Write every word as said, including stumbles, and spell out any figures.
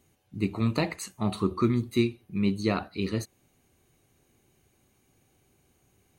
Des contacts entre comité, médias et responsables